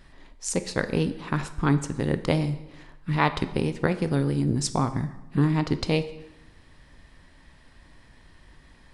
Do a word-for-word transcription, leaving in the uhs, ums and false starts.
Six or eight half pints of it a day. I had to bathe regularly in this water, and I had to take